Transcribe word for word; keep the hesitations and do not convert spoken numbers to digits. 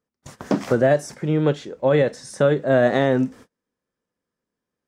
But that's pretty much all you have to tell you, uh, and